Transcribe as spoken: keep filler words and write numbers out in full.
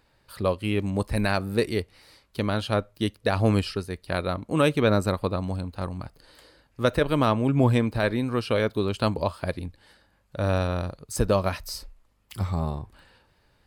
اخلاقی متنوعه که من شاید یک دهمش رو ذکر کردم، اونایی که به نظر خودم مهمتر اومد و طبق معمول مهمترین رو شاید گذاشتم به آخرین، صداقت. آها.